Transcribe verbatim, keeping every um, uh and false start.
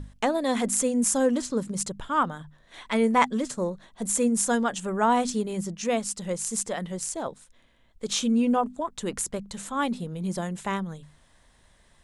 Eleanor had seen so little of Mister Palmer, and in that little had seen so much variety in his address to her sister and herself, that she knew not what to expect to find him in his own family.